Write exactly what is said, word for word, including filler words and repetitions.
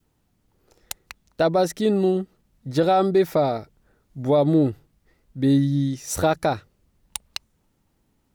Tabaskinmu jagam befa buamu bei sraka.